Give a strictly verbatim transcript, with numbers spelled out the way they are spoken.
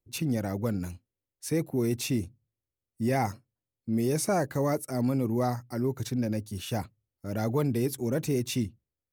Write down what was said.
cinye ragon nan. Sai kuwa ya ce, Ya, me ya sa ka watsa mini ruwa a lokacin da nake sha? Ragon da ya tsorata ya ce,